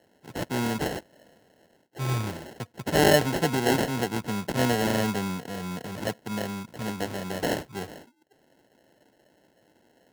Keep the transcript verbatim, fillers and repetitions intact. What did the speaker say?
experience. Uh, as you said, relations that we can turn around and, and, and help them then coming behind their back with